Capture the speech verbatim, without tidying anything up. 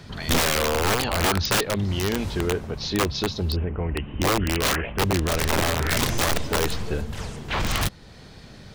I wouldn't say immune to it, but sealed systems isn't going to heal you. I would still be running around in one place to